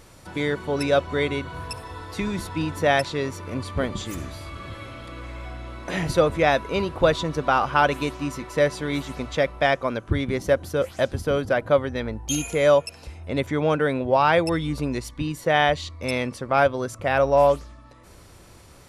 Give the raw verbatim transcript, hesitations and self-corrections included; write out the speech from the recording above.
Spear fully upgraded, two speed sashes, and sprint shoes. So if you have any questions about how to get these accessories, you can check back on the previous episode episodes. I covered them in detail. And if you're wondering why we're using the speed sash and survivalist catalog,